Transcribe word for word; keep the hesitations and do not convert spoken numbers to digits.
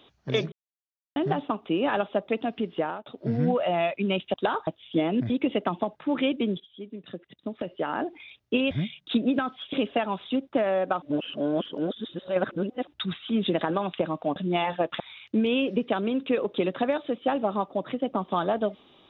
Allez-y. De la santé, alors ça peut être un pédiatre mm-hmm. ou euh, une infirmière praticienne, mm-hmm. puis que cet enfant pourrait bénéficier d'une prescription sociale et mm-hmm. qui identifie, réfère ensuite, euh, ben, on, on, on, on aussi, généralement, on s'est rencontrés, mais détermine que, OK, le travailleur social va rencontrer cet enfant-là dans